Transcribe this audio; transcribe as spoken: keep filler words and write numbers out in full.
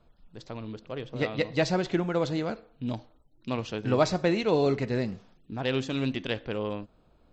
estar con un vestuario. ¿Ya, ya, ¿Ya sabes qué número vas a llevar? No, no lo sé. Tío. ¿Lo vas a pedir o el que te den? Me haría ilusión el veintitrés, pero